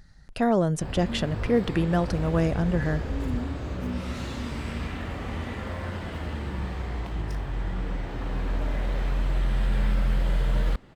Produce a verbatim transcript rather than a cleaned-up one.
Carolyn's objection appeared to be melting away under her.